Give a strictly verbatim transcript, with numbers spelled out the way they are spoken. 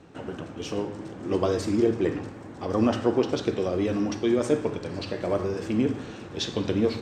Bueno, eso lo va a decidir el Pleno. Habrá unas propuestas que todavía no hemos podido hacer porque tenemos que acabar de definir ese contenido